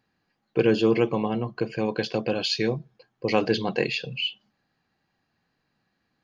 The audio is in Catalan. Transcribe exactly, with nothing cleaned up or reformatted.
Però jo us recomano que feu aquesta operació vosaltres mateixos.